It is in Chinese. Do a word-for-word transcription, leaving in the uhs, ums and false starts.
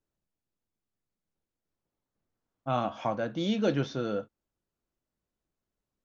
啊，好的，第一个就是